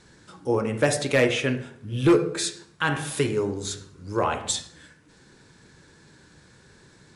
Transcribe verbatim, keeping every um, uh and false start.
or an investigation looks and feels right.